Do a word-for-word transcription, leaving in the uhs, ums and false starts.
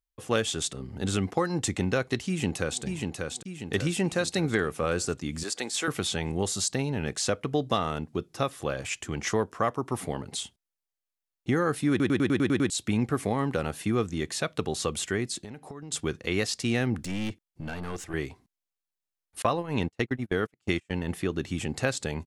flash system, it is important to conduct adhesion testing. Adhesion, test. adhesion, adhesion test. testing verifies that the existing surfacing will sustain an acceptable bond with Tough Flash to ensure proper performance. Here are a few adhesions being performed on a few of the acceptable substrates in accordance with A S T M D nine oh three. Following integrity verification and field adhesion testing,